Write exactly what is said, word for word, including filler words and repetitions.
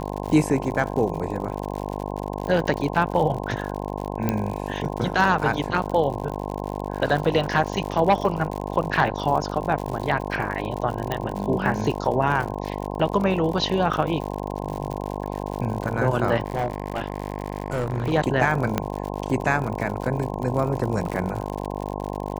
พี่ซื้อกีตาร์โปร่งไปใช่ปะเออแต่กีตาร์โปร่งอืมกีตาร์เป็นกีตาร์โปร่งแต่ดันไปเรียนคลาสสิกเพราะว่าคนคนขายคอร์สเขาแบบเหมือนอยากขายตอนนั้นเนี่ยเหมือนครูคลาสสิกเขาว่างเราก็ไม่รู้ก็เชื่อเขาอีกอืมตอนนั้นโดนเลยงงว่ะเออกีตาร์เหมือนกีตาร์เหมือนกันก็นึกนึกว่ามันจะเหมือนกันเนาะ